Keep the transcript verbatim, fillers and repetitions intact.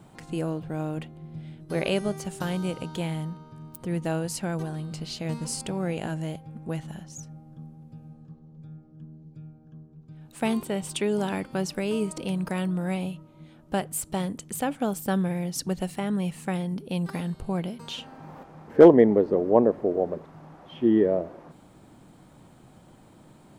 the old road, we're able to find it again through those who are willing to share the story of it with us. Frances Droulard was raised in Grand Marais, but spent several summers with a family friend in Grand Portage. Philomene was a wonderful woman. She uh,